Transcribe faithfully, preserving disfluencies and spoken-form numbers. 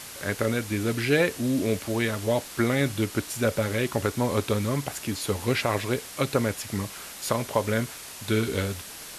Internet des objets, où on pourrait avoir plein de petits appareils complètement autonomes parce qu'ils se rechargeraient automatiquement, sans problème de, euh,